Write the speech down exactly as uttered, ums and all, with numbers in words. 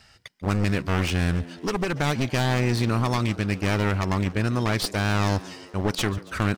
one minute version, a little bit about you guys, you know, how long you've been together, how long you've been in the lifestyle, and what's your current